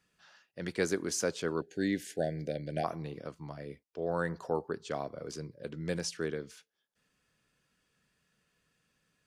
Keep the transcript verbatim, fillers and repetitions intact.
And because it was such a reprieve from the monotony of my boring corporate job, I was an administrative